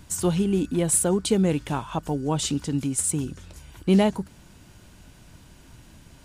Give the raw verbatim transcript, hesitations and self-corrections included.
Swahili ya Sauti Amerika hapa Washington D C. Ninayeku